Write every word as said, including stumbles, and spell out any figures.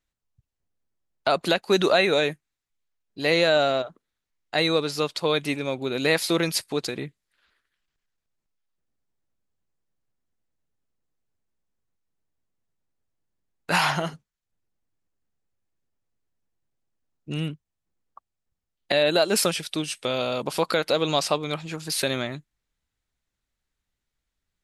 اه بلاك ويدو، ايوه ايوه. اللي هي، ايوه بالظبط، هو دي اللي موجوده، اللي هي فلورنس بوتري. امم. آه لا لسه ما شفتوش، ب... بفكر اتقابل مع اصحابي نروح نشوف في السينما يعني.